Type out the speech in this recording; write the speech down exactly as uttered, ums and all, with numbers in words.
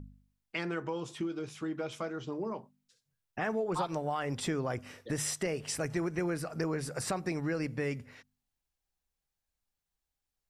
And they're both two of the three best fighters in the world. And what was on the line too, like yeah. the stakes, like there, there was there was something really big.